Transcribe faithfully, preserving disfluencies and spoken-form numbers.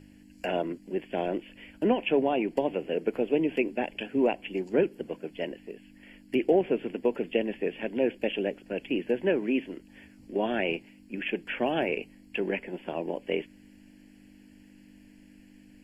um, with science. I'm not sure why you bother, though, because when you think back to who actually wrote the book of Genesis, the authors of the book of Genesis had no special expertise. There's no reason why you should try to reconcile what they